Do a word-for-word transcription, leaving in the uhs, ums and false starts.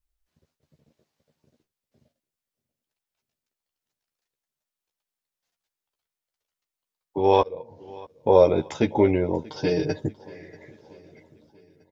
Voilà. Voilà, elle est très connue, donc très...